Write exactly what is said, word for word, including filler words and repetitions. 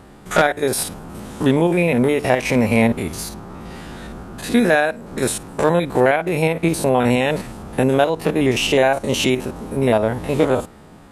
practice removing and reattaching the handpiece. To do that, just firmly grab the handpiece in one hand and the metal tip of your shaft and sheath in the other, and give it a